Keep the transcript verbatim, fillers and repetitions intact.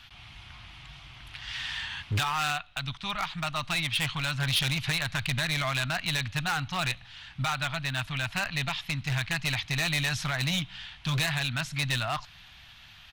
دعا الدكتور أحمد طيب شيخ الأزهر الشريف هيئة كبار العلماء إلى اجتماع طارئ بعد غد الثلاثاء لبحث انتهاكات الاحتلال الإسرائيلي تجاه المسجد الأقصى.